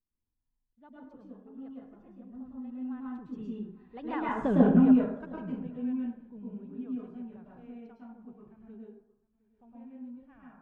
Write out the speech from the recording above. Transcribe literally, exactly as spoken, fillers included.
Do Bộ trưởng Nông nghiệp và Phát triển Nông thôn Lê Minh Hoan chủ trì, lãnh đạo Sở Nông nghiệp các tỉnh Tây Nguyên cùng với nhiều doanh nghiệp cà phê trong khu vực tham dự. Phóng viên Nguyễn Thảo